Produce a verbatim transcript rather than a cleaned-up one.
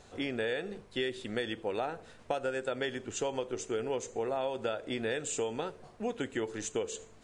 είναι εν και έχει μέλη πολλά, πάντα δε τα μέλη του σώματος του ενός πολλά όντα είναι εν σώμα, ούτω και ο Χριστός.